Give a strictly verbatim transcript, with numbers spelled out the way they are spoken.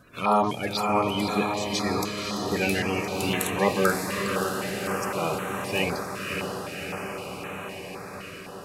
Um, I just want to use it to get underneath these rubber uh, things.